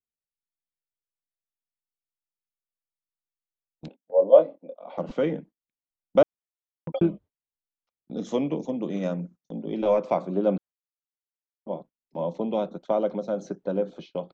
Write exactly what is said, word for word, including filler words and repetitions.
والله حرفيا. الفندق فندق ايه يا عم؟ فندق ايه لو هدفع في الليله؟ طبعا. ما هو فندق هتدفع لك مثلا ستة آلاف في الشهر.